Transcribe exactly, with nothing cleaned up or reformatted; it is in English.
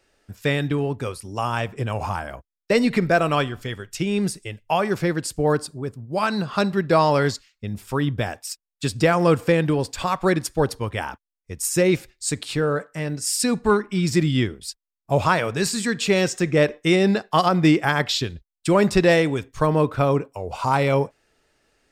FanDuel goes live in Ohio. Then you can bet on all your favorite teams in all your favorite sports with one hundred dollars in free bets. Just download FanDuel's top-rated sportsbook app. It's safe, secure, and super easy to use. Ohio, this is your chance to get in on the action. Join today with promo code Ohio.